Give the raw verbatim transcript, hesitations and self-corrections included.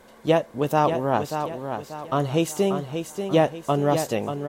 yet without yet rest, without rest, unhasting, unhasting, yet unresting,